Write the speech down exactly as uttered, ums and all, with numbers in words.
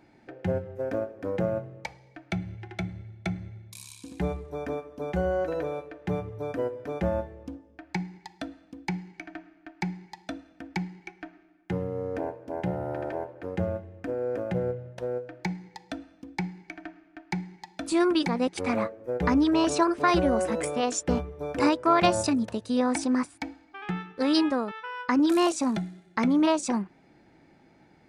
準備ができたら、アニメーションファイルを作成して、対向列車に適用します。ウィンドウ、アニメーション、アニメーション。